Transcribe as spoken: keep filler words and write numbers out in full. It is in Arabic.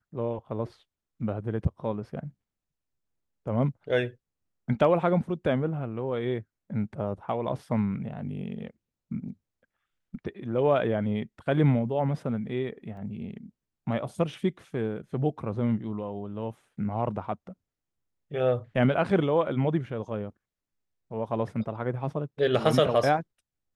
اللي هو خلاص بهدلتك خالص يعني. تمام. ايوه. انت اول حاجه المفروض تعملها اللي هو ايه، انت تحاول اصلا يعني ت- اللي هو يعني تخلي الموضوع مثلا ايه يعني ما يأثرش فيك في في بكره زي ما بيقولوا، او اللي هو في النهارده حتى. اه. يعني من الاخر اللي هو الماضي مش هيتغير، هو خلاص انت الحاجه دي حصلت اللي وانت حصل حصل. وقعت.